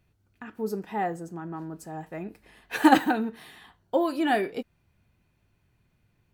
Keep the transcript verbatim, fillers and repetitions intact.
apples and pears, as my mum would say, I think. um, or, you know, if